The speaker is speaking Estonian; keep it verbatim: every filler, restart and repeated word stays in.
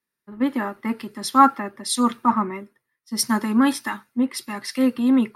Video tekitas vaatajates suurt pahameelt, sest nad ei mõista, miks peaks keegi imiku